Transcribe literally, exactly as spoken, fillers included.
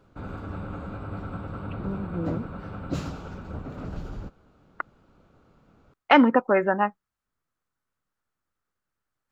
Uhum. É muita coisa, né?